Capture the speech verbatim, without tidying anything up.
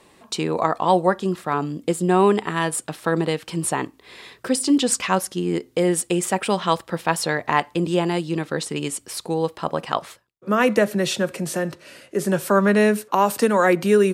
to are all working from is known as affirmative consent. Kristen Juskowski is a sexual health professor at Indiana University's School of Public Health. My definition of consent is an affirmative, often or ideally